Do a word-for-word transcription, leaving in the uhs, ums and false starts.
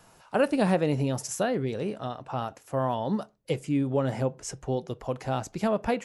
I don't think I have anything else to say really, uh, apart from if you want to help support the podcast, become a patron.